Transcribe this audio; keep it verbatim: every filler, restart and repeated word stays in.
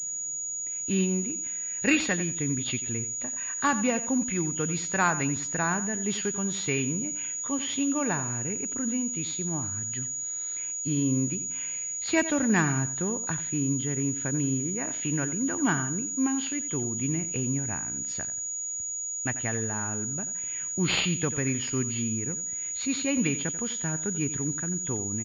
Indi, risalito in bicicletta, abbia compiuto di strada in strada le sue consegne con singolare e prudentissimo agio. Indi sia tornato a fingere in famiglia fino all'indomani mansuetudine e ignoranza, ma che all'alba, uscito per il suo giro, si sia invece appostato dietro un cantone